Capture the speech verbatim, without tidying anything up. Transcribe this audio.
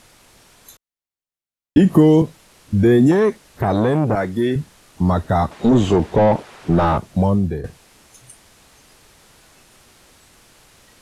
Iko, denye kalenda gị maka nzukọ na Monday.